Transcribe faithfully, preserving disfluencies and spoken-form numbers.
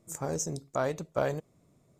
Fall sind beide Beine